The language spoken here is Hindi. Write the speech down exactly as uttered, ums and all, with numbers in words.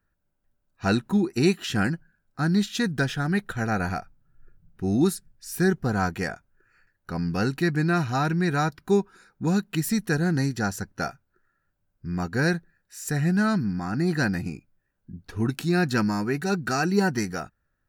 हल्कू एक क्षण अनिश्चित दशा में खड़ा रहा। पूस सिर पर आ गया। कंबल के बिना हार में रात को वह किसी तरह नहीं जा सकता, मगर सहना मानेगा नहीं। धुड़कियां जमावेगा, गालियां देगा।